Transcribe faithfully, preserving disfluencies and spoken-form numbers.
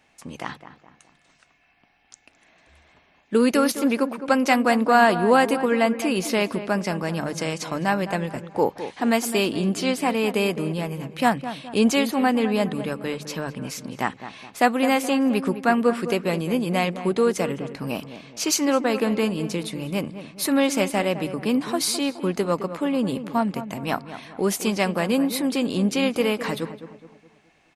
로이드 오스틴 미국 국방장관과 요아드 골란트 이스라엘 국방장관이 어제 전화회담을 갖고 하마스의 인질 살해에 대해 논의하는 한편 인질 송환을 위한 노력을 재확인했습니다. 사브리나 싱 미 국방부 부대변인은 이날 보도자료를 통해 시신으로 발견된 인질 중에는 스물세 살의 미국인 허쉬 골드버그 폴린이 포함됐다며 오스틴 장관은 숨진 인질들의 가족